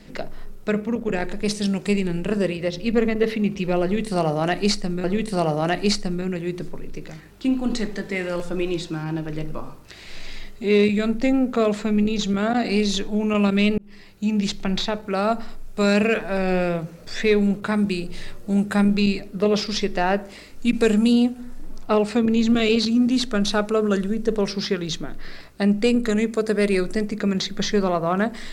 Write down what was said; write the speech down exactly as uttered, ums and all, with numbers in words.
per procurar que aquestes no quedin enrederides i perquè, en definitiva, la lluita de la dona és també, la lluita de la dona és també una lluita política. Quin concepte té del feminisme, Anna Ballet-Bo? Eh, jo entenc que el feminisme és un element indispensable per eh, fer un canvi, un canvi de la societat, i per mi el feminisme és indispensable amb la lluita pel socialisme. Entenc que no hi pot haver-hi autèntica emancipació de la dona